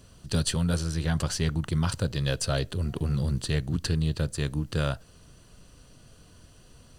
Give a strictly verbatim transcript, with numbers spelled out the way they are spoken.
Situation, dass er sich einfach sehr gut gemacht hat in der Zeit und, und, und sehr gut trainiert hat, sehr gut da